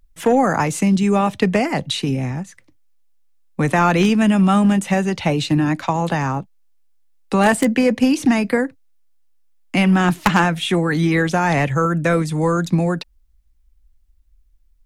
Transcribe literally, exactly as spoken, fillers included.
"Before I send you off to bed?" she asked. Without even a moment's hesitation, I called out, "Blessed be a peacemaker." In my five short years, I had heard those words more times